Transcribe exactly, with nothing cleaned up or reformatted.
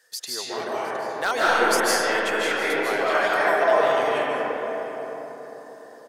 To your world. Now you understand nature shaped by